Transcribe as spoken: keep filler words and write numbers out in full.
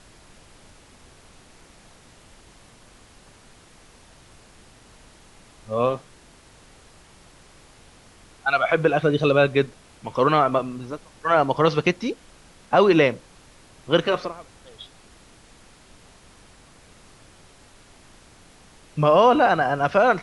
اه، انا بحب الاكله دي، خلي بالك جدا. مكرونه م- بالذات مكرونه مكرونه سباكيتي او اقلام. غير كده بصراحه ما بحبهاش. ما اه لا، انا انا فعلا